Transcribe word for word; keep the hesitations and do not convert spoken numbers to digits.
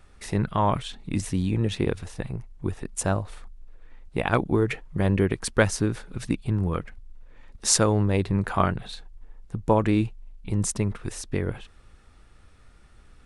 In art is the unity of a thing with itself, the outward rendered expressive of the inward, the soul made incarnate, the body instinct with spirit.